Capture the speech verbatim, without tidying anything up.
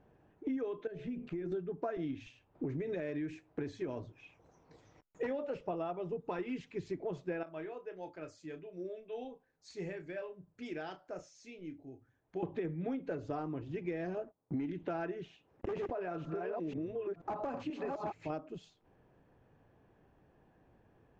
e outras riquezas do país, os minérios preciosos. Em outras palavras, o país que se considera a maior democracia do mundo se revela um pirata cínico por ter muitas armas de guerra militares espalhadas pelo mundo. A partir desses fatos,